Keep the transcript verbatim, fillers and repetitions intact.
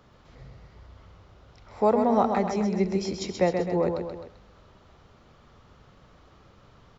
формула один две тысячи пятый год